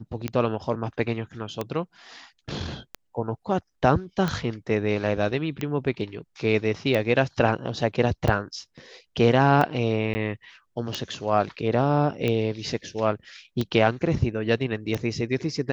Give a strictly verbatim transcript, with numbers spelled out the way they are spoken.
un poquito a lo mejor más pequeños que nosotros. Conozco a tanta gente de la edad de mi primo pequeño que decía que era trans, o sea, que era trans, que era eh, homosexual, que era eh, bisexual y que han crecido, ya tienen dieciséis, diecisiete